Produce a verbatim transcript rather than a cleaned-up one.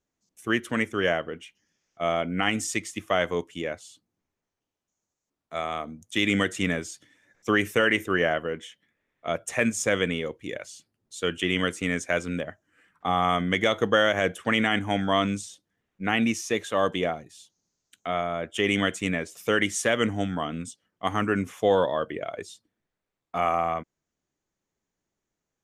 three twenty-three average, uh, nine sixty-five O P S. Um, J D Martinez, three thirty-three average, uh, ten seventy O P S. So J D Martinez has him there. Um, Miguel Cabrera had twenty-nine home runs, ninety-six R B Is. Uh, J D Martinez, thirty-seven home runs, one hundred four R B Is. Um,